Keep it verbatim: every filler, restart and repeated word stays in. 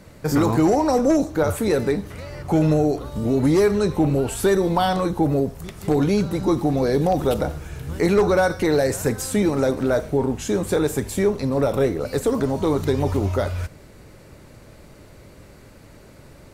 Eso, Lo ¿no? que uno busca, fíjate, como gobierno y como ser humano y como político y como demócrata, es lograr que la excepción, la, la corrupción sea la excepción y no la regla. Eso es lo que nosotros tenemos que buscar.